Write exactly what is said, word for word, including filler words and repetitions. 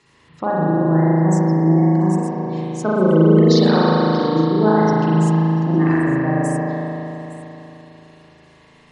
Faruwa ya kasa ya kasa saboda wutar sha'awa da ke zuwa a jikinsa tana karɓarsa.